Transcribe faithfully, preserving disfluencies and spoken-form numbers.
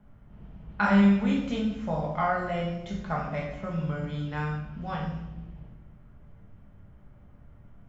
I'm waiting for Arlen to come back from Marina one.